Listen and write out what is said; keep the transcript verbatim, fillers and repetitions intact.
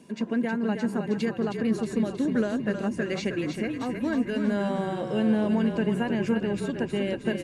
Începând de anul acesta, bugetul a prins o sumă dublă pentru astfel de ședințe, având în, în monitorizare în jur de o sută de persoane.